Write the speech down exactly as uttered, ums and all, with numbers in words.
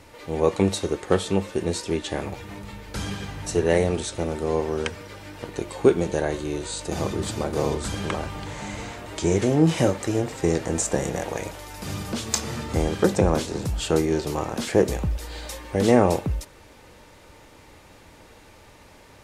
and welcome to the Personal Fitness three channel. Today I'm just going to go over the equipment that I use to help reach my goals in my getting healthy and fit and staying that way. And the first thing I like to show you is my treadmill. Right now